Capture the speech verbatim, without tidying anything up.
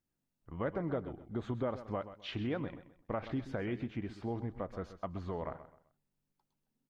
В этом году государства-члены прошли в Совете через сложный процесс обзора.